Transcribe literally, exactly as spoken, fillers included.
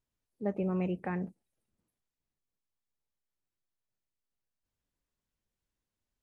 latinoamericanos.